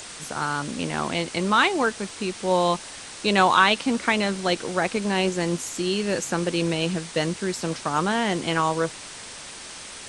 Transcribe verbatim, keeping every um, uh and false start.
Um, you know, in, in my work with people, you know, I can kind of like recognize and see that somebody may have been through some trauma, and, and I'll ref-